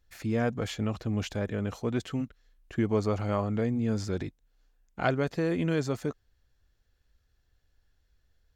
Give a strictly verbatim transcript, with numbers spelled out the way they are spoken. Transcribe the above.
کیفیت و شناخت مشتریان خودتون توی بازارهای آنلاین نیاز دارید. البته اینو اضافه